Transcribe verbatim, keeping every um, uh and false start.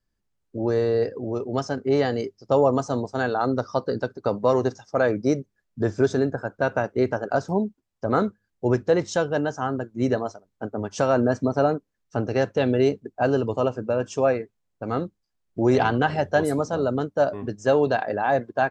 و... و... ومثلا ايه يعني تطور مثلا المصانع اللي عندك، خط انتاج تكبره وتفتح فرع جديد بالفلوس اللي انت خدتها بتاعت ايه بتاعت الاسهم. تمام. وبالتالي تشغل ناس عندك جديده مثلا. فانت لما تشغل ناس مثلا، فانت كده بتعمل ايه؟ بتقلل البطاله في البلد شويه. تمام. وعلى ايوه الناحيه ايوه التانيه مثلا وصلت اه. لما انت مم. بتزود العائد بتاعك